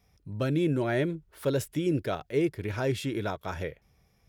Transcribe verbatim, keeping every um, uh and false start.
بنی نُعَیم فلسطین کا ایک رہائشی علاقہ ہے۔